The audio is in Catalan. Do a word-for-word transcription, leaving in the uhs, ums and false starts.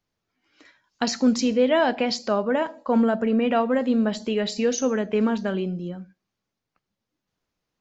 Es considera aquesta obra com la primera obra d'investigació sobre temes de l'Índia.